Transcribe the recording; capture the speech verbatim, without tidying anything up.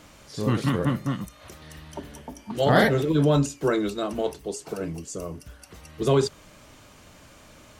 Silver Spring. Multiple, right. There's only one spring. There's not multiple springs, so it was always